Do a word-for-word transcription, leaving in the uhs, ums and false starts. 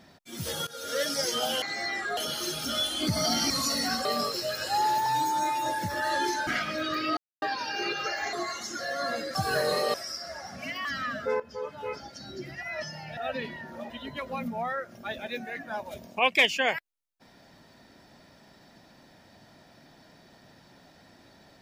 Honey, can you get one more? I, I didn't make that one. Okay, sure.